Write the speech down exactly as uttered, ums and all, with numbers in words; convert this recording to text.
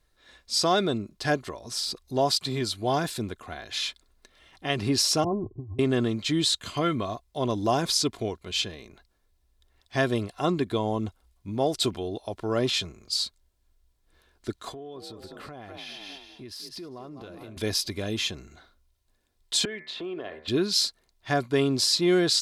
Simon Tadros lost his wife in the crash, and his son in an induced coma on a life support machine, having undergone multiple operations. The cause of the crash is still under investigation. Two teenagers have been seriously